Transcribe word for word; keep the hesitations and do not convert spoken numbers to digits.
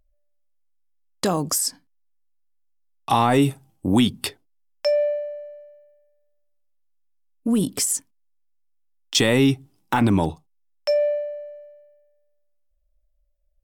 Dogs. I, week. Weeks. J, animal.